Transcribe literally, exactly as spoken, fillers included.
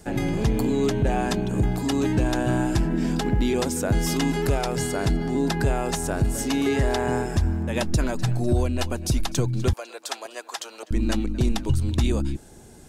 Ndukuda, ndukuda, udi osanzuka, osanbuka, osanzia. Nagatanga kukuona pa TikTok, ndova ndatomanya kutono pina mu inbox mdiwa.